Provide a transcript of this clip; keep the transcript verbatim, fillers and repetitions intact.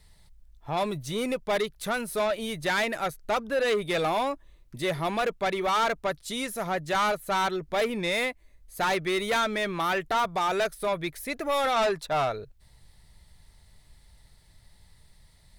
हम जीन परीक्षणसँ ई जानि स्तब्ध रहि गेलहुँ जे हमर परिवार पच्चीस हजार साल पहिने साइबेरियामे माल्टा बालकसँ विकसित भऽ रहल छल।